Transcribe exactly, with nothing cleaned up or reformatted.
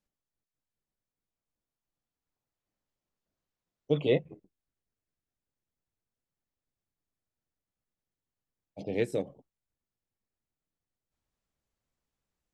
Ok, intéressant.